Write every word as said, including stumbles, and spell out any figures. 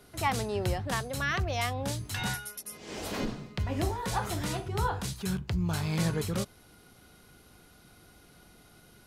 Chai mà nhiều vậy? Làm cho má mày ăn. Mày đúng hết ớt xà hai chưa? Chết mẹ rồi cho đó.